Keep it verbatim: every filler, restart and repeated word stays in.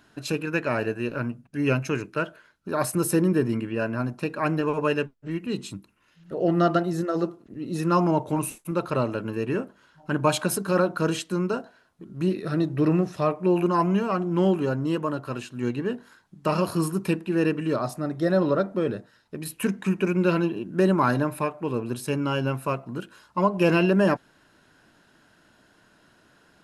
çekirdek ailede hani büyüyen çocuklar aslında senin dediğin gibi yani hani tek anne babayla büyüdüğü için onlardan izin alıp izin almama konusunda kararlarını veriyor. Hani başkası kara- karıştığında bir hani durumun farklı olduğunu anlıyor. Hani ne oluyor? Hani niye bana karışılıyor gibi daha hızlı tepki verebiliyor. Aslında hani genel olarak böyle. E biz Türk kültüründe hani benim ailem farklı olabilir, senin ailen farklıdır. Ama genelleme